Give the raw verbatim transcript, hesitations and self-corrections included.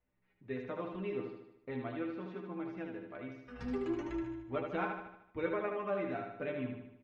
de Estados Unidos, el mayor socio comercial del país. WhatsApp prueba la modalidad Premium.